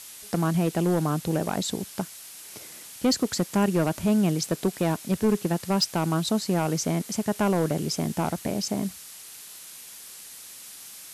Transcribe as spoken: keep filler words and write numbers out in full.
auttamaan heitä luomaan tulevaisuutta. Keskukset tarjoavat hengellistä tukea ja pyrkivät vastaamaan sosiaaliseen sekä taloudelliseen tarpeeseen.